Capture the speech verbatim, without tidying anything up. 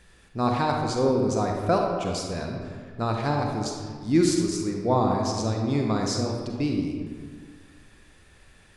Not half as old as I felt just then, not half as uselessly wise as I knew myself to be.